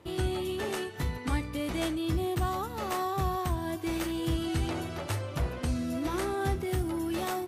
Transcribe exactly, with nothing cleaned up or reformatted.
මට දැනෙනවා ආදරේ උන්මාද වූ යව්